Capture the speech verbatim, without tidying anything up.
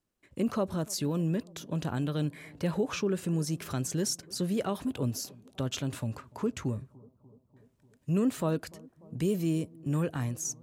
In Kooperation mit unter anderem der Hochschule für Musik Franz Liszt sowie auch mit uns, Deutschlandfunk Kultur. Nun folgt B W null eins.